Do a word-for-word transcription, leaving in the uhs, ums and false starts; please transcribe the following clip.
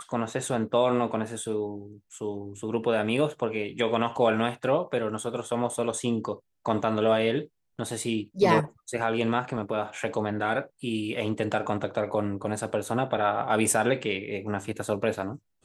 conoces su entorno, conoces su, su, su grupo de amigos, porque yo conozco al nuestro, pero nosotros somos solo cinco, contándolo a él. No sé si vos Ya. conoces a alguien más que me puedas recomendar y, e intentar contactar con, con esa persona para avisarle que es una fiesta sorpresa, ¿no?